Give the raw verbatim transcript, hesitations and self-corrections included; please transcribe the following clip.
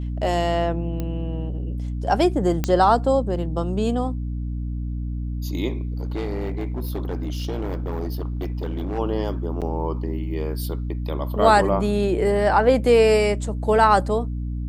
Ehm, avete del gelato per il bambino? Sì, che, che gusto gradisce? Noi abbiamo dei sorbetti al limone, abbiamo dei eh, sorbetti alla fragola. Guardi, eh, avete cioccolato?